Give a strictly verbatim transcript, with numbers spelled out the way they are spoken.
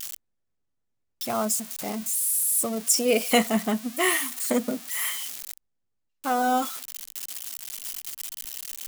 क्या हो सकता है? सोचिए। हाँ।